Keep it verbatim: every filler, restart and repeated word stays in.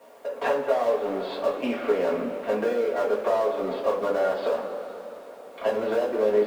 ten thousands of Ephraim, and they are the thousands of Manasseh. And Zebulun is